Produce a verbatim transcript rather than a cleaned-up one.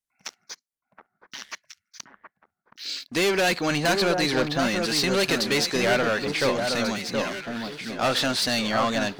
David, like, when he talks about these reptilians, it seems like it's basically out of our control. The same way, you know, Alex Jones saying you're all gonna